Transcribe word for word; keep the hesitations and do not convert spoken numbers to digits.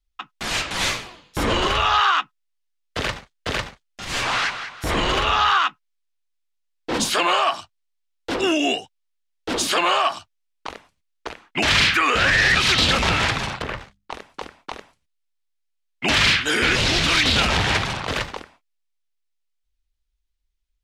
貴様！おお！貴様！のっ